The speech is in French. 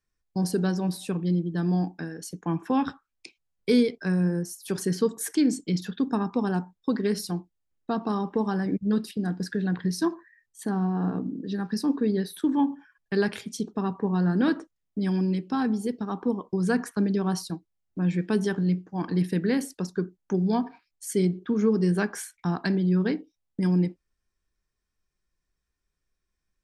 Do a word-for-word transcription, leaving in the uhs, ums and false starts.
en se basant sur, bien évidemment, euh, ses points forts et euh, sur ses soft skills et surtout par rapport à la progression, pas par rapport à la, une note finale. Parce que j'ai l'impression, ça, j'ai l'impression qu'il y a souvent la critique par rapport à la note, mais on n'est pas avisé par rapport aux axes d'amélioration. Ben, je ne vais pas dire les points, les faiblesses, parce que pour moi, c'est toujours des axes à améliorer, mais on n'est